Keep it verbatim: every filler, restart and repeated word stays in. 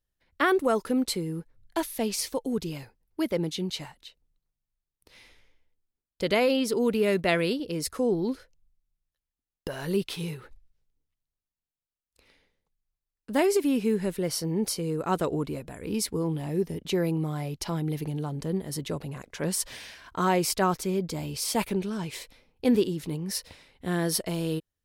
And welcome to A Face for Audio with Imogen Church. Today's audio berry is called Burly Q. Those of you who have listened to other audio berries will know that during my time living in London as a jobbing actress, I started a second life in the evenings as a